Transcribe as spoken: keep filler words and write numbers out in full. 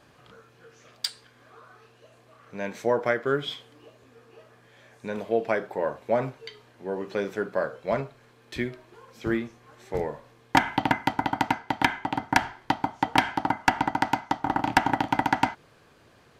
and then four pipers, and then the whole pipe core. One, where we play the third part. One, two, three, four.